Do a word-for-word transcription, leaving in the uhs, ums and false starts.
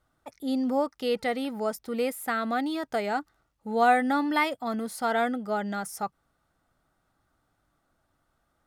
इन्भोकेटरी वस्तुले सामान्यतया वर्णमलाई अनुसरण गर्न सक्छ।